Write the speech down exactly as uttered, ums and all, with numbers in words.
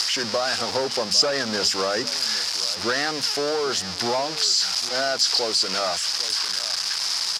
Should buy, I hope I'm saying this right. Grand Fours Bronx, that's close enough.